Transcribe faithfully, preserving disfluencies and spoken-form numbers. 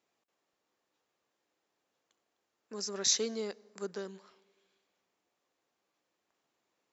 возвращение в эдем